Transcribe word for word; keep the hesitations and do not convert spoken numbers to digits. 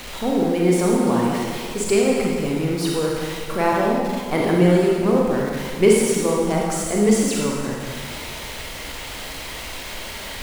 Home in his own life, his daily companions were Cradle and Amelia Roper, Missus Lopex and Missus Roper.